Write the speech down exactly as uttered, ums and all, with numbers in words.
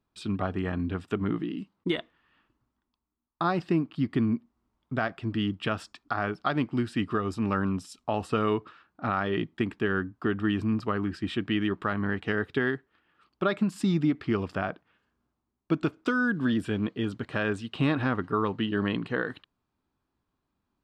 person by the end of the movie. Yeah. I think you can, that can be just as, I think Lucy grows and learns also. I think there are good reasons why Lucy should be your primary character, but I can see the appeal of that. But the third reason is because you can't have a girl be your main character.